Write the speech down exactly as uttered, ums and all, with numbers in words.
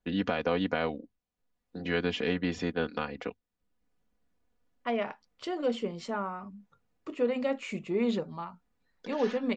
一百到一百五，你觉得是 A、B、C 的哪一种？哎呀，这个选项不觉得应该取决于人吗？